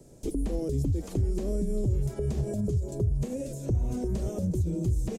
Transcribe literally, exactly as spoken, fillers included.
with all these pictures on you. It's hard not to see.